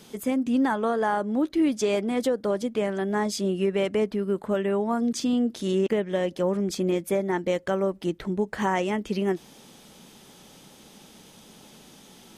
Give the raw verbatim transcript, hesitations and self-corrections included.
前迪纳罗拉木推荐那就多几点了那些预备被丢个可流往前去给了有人去呢在那边高楼给同步开样提领